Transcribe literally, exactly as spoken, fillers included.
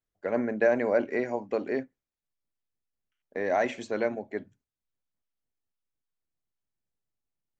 كلام من ده يعني، وقال ايه هفضل ايه, إيه عايش في سلام وكده.